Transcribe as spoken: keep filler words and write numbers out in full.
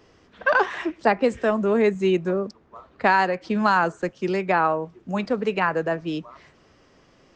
Para a questão do resíduo. Cara, que massa, que legal. Muito obrigada, Davi.